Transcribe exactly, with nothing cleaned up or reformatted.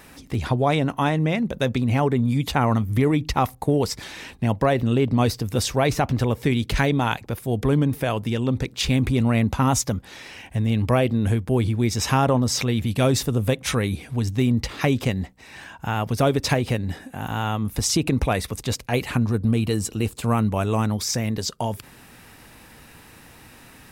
the Hawaiian Ironman, but they've been held in Utah on a very tough course. Now, Braden led most of this race up until a thirty k mark before Blumenfeld, the Olympic champion, ran past him. And then Braden, who, boy, he wears his heart on his sleeve, he goes for the victory, was then taken, uh, was overtaken um, for second place with just eight hundred metres left to run by Lionel Sanders of